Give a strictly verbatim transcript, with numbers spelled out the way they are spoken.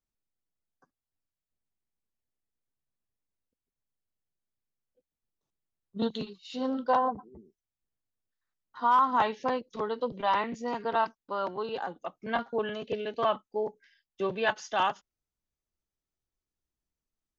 Beautician का, हाँ hi fi थोड़े तो ब्रांड्स हैं। अगर आप अ, वही अ- अपना खोलने के लिए तो आपको जो भी आप स्टाफ